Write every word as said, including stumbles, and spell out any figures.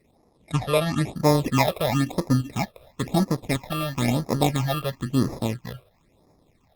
As long as there's not any cooking pit, the temperature cools down above one hundred degrees Celsius.